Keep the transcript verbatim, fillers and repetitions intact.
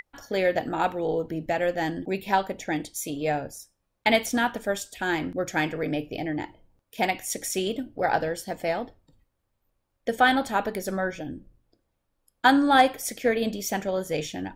clear that mob rule would be better than recalcitrant C E Os. And it's not the first time we're trying to remake the internet. Can it succeed where others have failed? The final topic is immersion. Unlike security and decentralization,